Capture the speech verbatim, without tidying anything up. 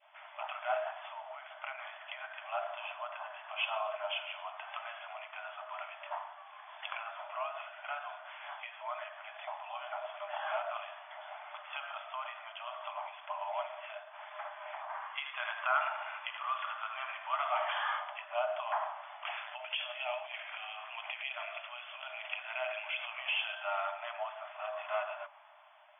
Vatrogasci su uvijek spremni riskirati vlastite živote da bi spašavali naše živote. To ne smijemo nikada zaboraviti. Kada smo prolazili zgradom, iz zvona i predsjednik polovina su nam pokazali sve prostorije, između ostalog i spavaonice, i teretan, i prostor za dnevni boravak. I zato obično ja uvijek motiviram svoje suradnike da radimo što više, da nema osam sati rada.